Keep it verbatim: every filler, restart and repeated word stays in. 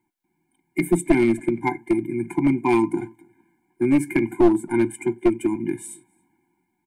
If a stone is compacted in the common bile duct, then this can cause an obstructive jaundice.